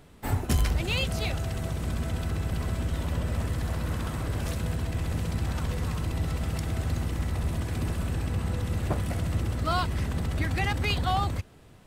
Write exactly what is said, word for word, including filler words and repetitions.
I need you! Look, you're gonna be okay.